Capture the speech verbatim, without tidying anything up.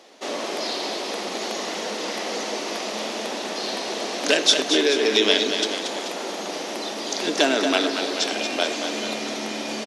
That superior element, internal manufacture by